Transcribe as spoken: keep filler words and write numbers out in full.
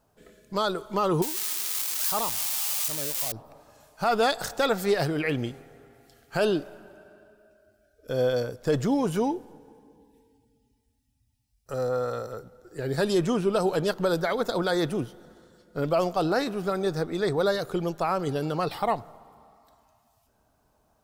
مال ماله حرام كما يقال. هذا اختلف فيه أهل العلم، هل تجوز يعني هل يجوز له أن يقبل دعوته أو لا يجوز؟ يعني بعضهم قال لا يجوز له أن يذهب إليه ولا يأكل من طعامه لأن مال حرام.